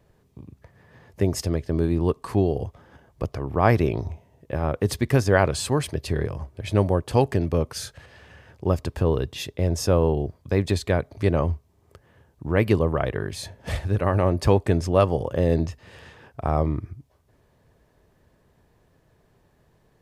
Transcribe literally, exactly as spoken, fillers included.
things to make the movie look cool. But the writing, uh, it's because they're out of source material. There's no more Tolkien books left to pillage. And so they've just got, you know, regular writers that aren't on Tolkien's level. And um,